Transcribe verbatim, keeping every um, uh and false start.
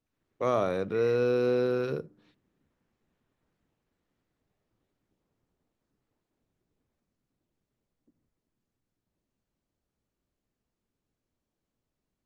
Pá, era.